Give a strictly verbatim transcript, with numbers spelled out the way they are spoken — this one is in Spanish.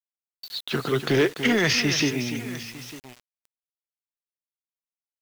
Yo creo que sí, sí, sí, sí.